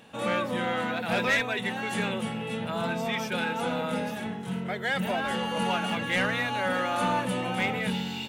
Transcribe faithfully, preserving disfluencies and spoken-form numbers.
Where's your uh, name like your Kuzil uh, Zisha is uh, my grandfather. From what, Hungarian or uh, Romanian?